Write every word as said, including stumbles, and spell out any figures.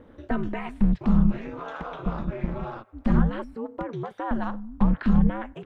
the best. डाला super मसाला और खाना